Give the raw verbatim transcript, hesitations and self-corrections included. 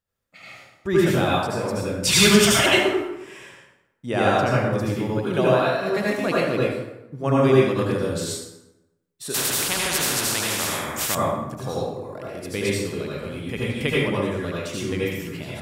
brief amount, because it's been too much time. Yeah, yeah talking to those people, but you know, I, like, I think like, like, like one way to look at this, so, so campus is making from the Cold War, right? It's basically like you pick, pick one of your like two big three camps.